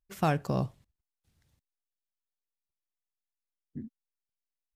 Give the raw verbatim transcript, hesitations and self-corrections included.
fark o.